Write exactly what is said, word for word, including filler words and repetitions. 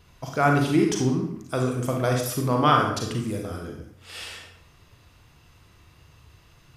auch gar nicht wehtun, also im Vergleich zu normalen Tätowiernadeln.